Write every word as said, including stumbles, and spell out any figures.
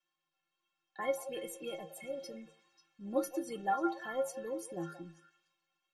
Als wir es ihr erzählten, musste sie lauthals loslachen.